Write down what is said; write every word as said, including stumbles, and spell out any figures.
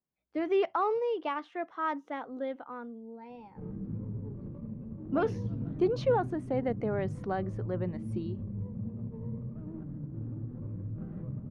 They're the only gastropods that live on land. Most. Didn't you also say that there were slugs that live in the sea?